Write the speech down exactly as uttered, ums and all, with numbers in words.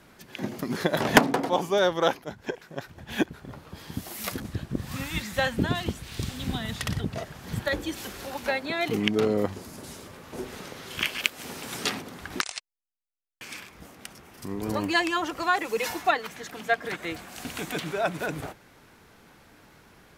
Ползай обратно. Ну, видишь, зазнались, понимаешь, тут статистов повыгоняли. Да. Ну, я, я уже говорю, говорю, купальник слишком закрытый. Да, да, да.